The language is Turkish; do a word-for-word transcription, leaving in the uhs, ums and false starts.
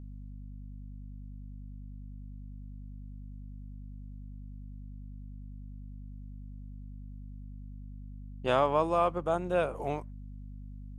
Ya vallahi abi ben de o